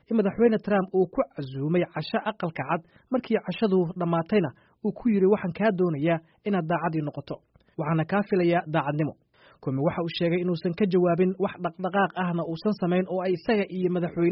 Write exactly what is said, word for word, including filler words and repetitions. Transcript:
in madaxweyne Trump uu ku casuumay casho aqalka cad markii cashadu dhamaatayna uu ku yiri waxaan ka doonayaa inaad daacad noqoto waxaana ka filayaa daacadnimo Comey waxa uu sheegay inuusan ka jawaabin wax dhaqdhaqaaq ahna uusan sameyn oo ay isaga iyo madaxweyne